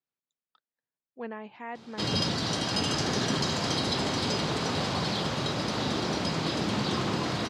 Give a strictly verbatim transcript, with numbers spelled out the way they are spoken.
When I had my